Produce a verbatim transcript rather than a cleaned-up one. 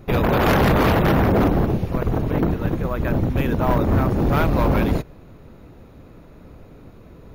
you know, but like to think, because I feel like I've made it all a thousand times already.